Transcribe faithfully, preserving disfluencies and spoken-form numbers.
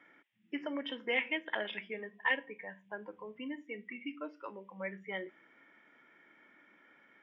Hizo muchos viajes a las regiones árticas, tanto con fines científicos como comerciales.